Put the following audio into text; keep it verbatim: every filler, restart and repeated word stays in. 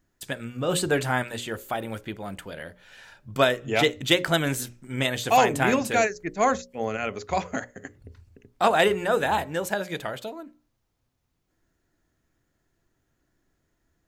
spent most of their time this year fighting with people on Twitter. But yeah. J- Jake Clemens managed to oh, find time Nils to... Nils got his guitar stolen out of his car. Oh, I didn't know that. Nils had his guitar stolen?